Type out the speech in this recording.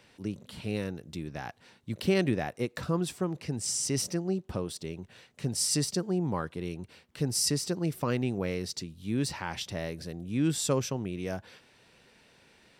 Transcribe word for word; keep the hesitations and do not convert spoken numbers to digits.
can do that. You can do that. It comes from consistently posting, consistently marketing, consistently finding ways to use hashtags and use social media.